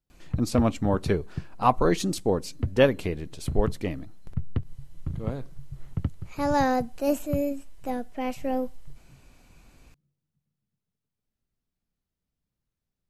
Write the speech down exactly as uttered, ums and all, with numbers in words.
And so much more, too. Operation Sports, dedicated to sports gaming. Go ahead. Hello, this is the press row.